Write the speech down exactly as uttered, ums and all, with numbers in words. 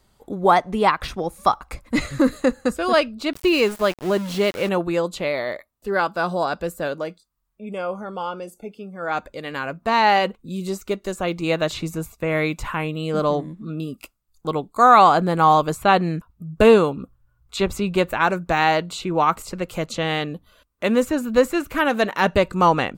what the actual fuck? So, like, Gypsy is, like, legit in a wheelchair throughout the whole episode. Like, you know, her mom is picking her up in and out of bed. You just get this idea that she's this very tiny little mm-hmm. meek little girl. And then all of a sudden, boom, Gypsy gets out of bed. She walks to the kitchen. And this is this is kind of an epic moment